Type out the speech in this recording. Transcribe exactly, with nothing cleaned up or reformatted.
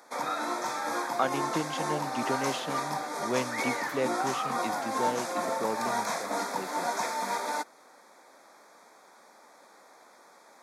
Unintentional detonation when deflagration is desired is a problem in some devices.